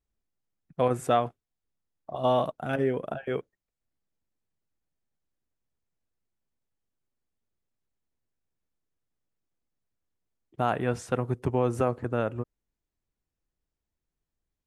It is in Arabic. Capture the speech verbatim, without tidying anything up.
اوزعه. اه ايوه ايوه. لا يا اسطى، انا كنت بوزعه كده.